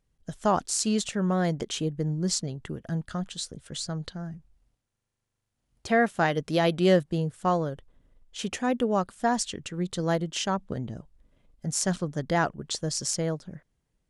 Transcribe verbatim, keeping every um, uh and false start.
The thought seized her mind that she had been listening to it unconsciously for some time. Terrified at the idea of being followed, she tried to walk faster to reach a lighted shop window, and settle the doubt which thus assailed her.